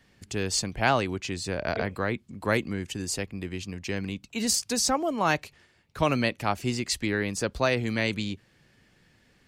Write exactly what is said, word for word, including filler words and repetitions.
to Saint Pauli, which is a, a great great move to the second division of Germany. It just, does someone like Connor Metcalf, his experience, a player who maybe